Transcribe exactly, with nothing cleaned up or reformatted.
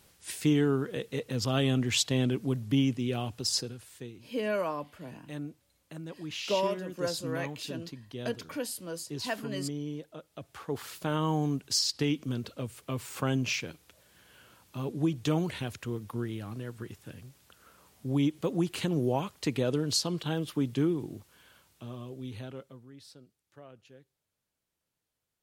Fear, as I understand it, would be the opposite of faith. Hear our prayer. And and that we share God of this mountain together. At Christmas, is heaven for is me a, a profound statement of, of friendship. Uh, we don't have to agree on everything. We but we can walk together, and sometimes we do. Uh, we had a, a recent project